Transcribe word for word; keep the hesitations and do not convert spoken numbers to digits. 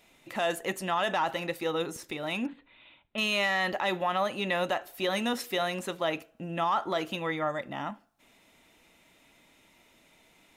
because it's not a bad thing to feel those feelings. And I want to let you know that feeling those feelings of like not liking where you are right now